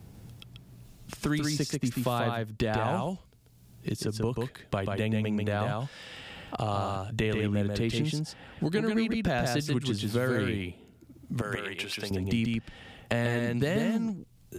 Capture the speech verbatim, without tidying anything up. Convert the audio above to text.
three sixty-five Tao. It's, it's a, book a book by, by Deng Ming Dao. Uh, uh, Daily, Daily Meditations. Meditations. We're going to read a passage, which is very, very, very interesting and deep. And then